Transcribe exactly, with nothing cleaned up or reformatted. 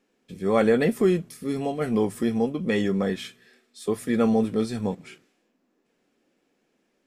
Viu? Olha, eu nem fui, fui irmão mais novo, fui irmão do meio, mas sofri na mão dos meus irmãos.